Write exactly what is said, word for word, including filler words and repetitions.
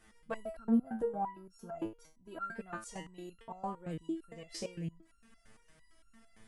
By the coming of the morning flight, the Argonauts had made all ready for their sailing.